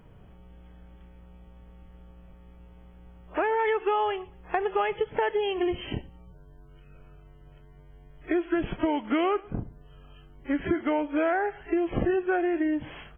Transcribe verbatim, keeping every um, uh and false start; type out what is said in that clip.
Where are you going? I'm going to study English. Is the school good? If you go there, you'll see that it is.